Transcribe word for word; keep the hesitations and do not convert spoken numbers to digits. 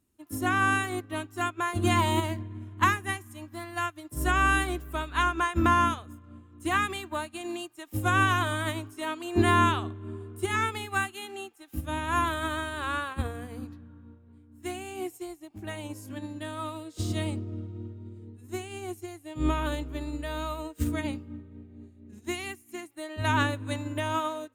Inside, on top my head, as I sing the love inside from out my mouth. Tell me what you need to find. Tell me now. Tell me what you need to find. This is a place with no shame. This is a mind with no frame. This is the life with no